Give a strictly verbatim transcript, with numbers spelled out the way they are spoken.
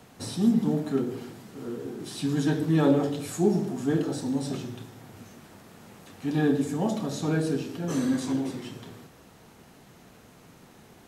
Donc, euh, si vous êtes né à l'heure qu'il faut, vous pouvez être ascendant Sagittaire. Quelle est la différence entre un soleil Sagittaire et un ascendant Sagittaire?